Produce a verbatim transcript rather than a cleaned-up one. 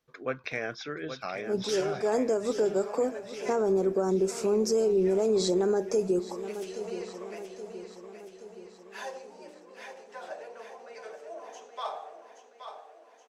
Mu gihe Uganda yavugaga ko nta Banyarwanda ifunze binyuranyije n'amategeko